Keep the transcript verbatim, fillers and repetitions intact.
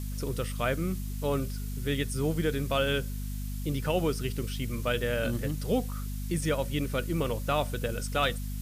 zu unterschreiben und will jetzt so wieder den Ball in die Cowboys-Richtung schieben, weil der, mhm. der Druck ist ja auf jeden Fall immer noch da für Dallas. Klar, jetzt